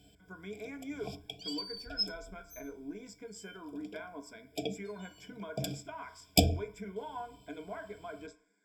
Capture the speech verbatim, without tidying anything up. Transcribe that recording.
for me and you to look at your investments and at least consider rebalancing so you don't have too much in stocks. Wait too long and the market might just